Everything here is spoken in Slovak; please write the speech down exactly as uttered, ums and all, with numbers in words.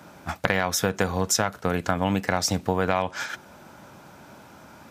prejav svätého Otca, ktorý tam veľmi krásne povedal: